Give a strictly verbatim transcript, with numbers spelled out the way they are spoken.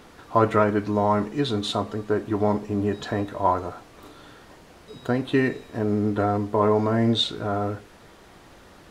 Hydrated lime isn't something that you want in your tank either. Thank you, and um, by all means uh,